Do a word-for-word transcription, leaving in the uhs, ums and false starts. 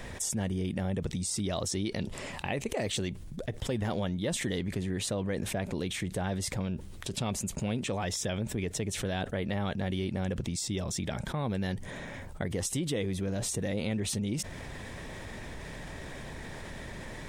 It's ninety-eight point nine W C L Z, and I think I actually I played that one yesterday because we were celebrating the fact that Lake Street Dive is coming to Thompson's Point July seventh. We get tickets for that right now at ninety-eight point nine W C L Z dot com, and then our guest D J who's with us today, Anderson East.